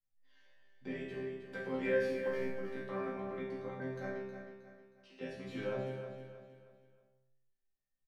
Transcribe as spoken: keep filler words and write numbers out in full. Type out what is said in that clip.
De hecho, te podría decir que disfruto el panorama político acá en Cali, que ya es mi ciudad.